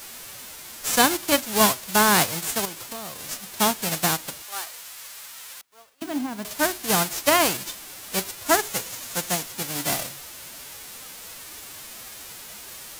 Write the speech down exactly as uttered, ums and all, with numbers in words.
Some kids won't buy in silly clothes talking about the play. We'll even have a turkey on stage. It's perfect for Thanksgiving Day.